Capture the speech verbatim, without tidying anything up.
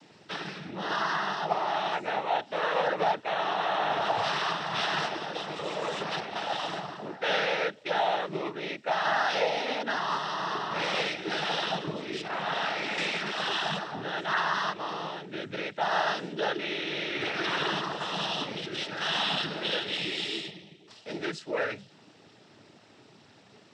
In this way,